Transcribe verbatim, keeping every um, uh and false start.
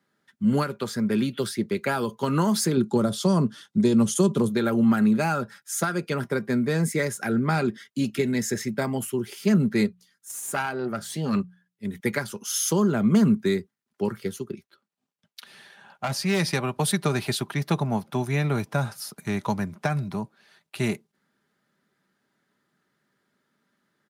muertos en delitos y pecados, conoce el corazón de nosotros, de la humanidad, sabe que nuestra tendencia es al mal y que necesitamos urgente salvación, en este caso solamente por Jesucristo. Así es, y a propósito de Jesucristo, como tú bien lo estás eh, comentando, que